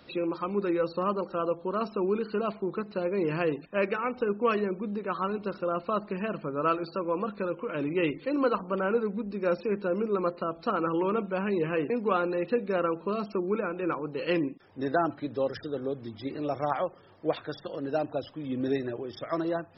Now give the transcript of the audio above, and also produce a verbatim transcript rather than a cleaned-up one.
Sheekh Maxamuud ayaa soo hadal qaada kuraasta weli khilaafku ka taagan yahay ee gacanta ay ku hayaan guddiga xalinta khilaafaadka heer federaal isagoo mar kale ku celiyay in madax banaanida guddigaasi ay tahay mid lama taabtaan ah loona baahan yahay in go'aan ay ka gaaraan kuraasta weli aan dhinac u dhicin nidaamkii doorashada loo dejiyay in la raaco wax kasta oo nidaamkaas ku yimidayna way soconayaan